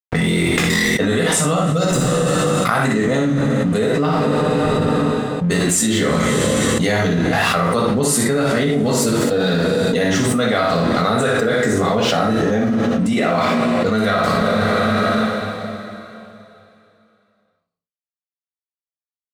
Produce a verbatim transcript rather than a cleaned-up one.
اللي بيحصل وقت بقى عادل امام بيطلع بالسي جي اي يعمل حركات، بص كده في عينه، بص في يعني شوف ناجي عطا. انا عايزك تركز مع وش عادل امام دقيقه واحده. ناجي عطا